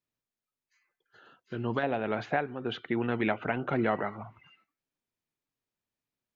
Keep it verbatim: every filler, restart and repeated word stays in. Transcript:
La novel·la de la Selma descriu una Vilafranca llòbrega.